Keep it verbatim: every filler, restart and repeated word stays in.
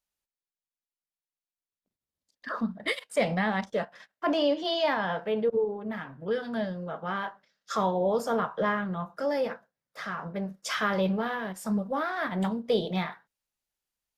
เสียงน่ารักเชียวพอดีพี่อ่ะไปดูหนังเรื่องหนึ่งแบบว่าเขาสลับร่างเนาะก็เลยอยากถามเป็นชาเลนจ์ว่าสมมติว่าน้องตีเนี่ย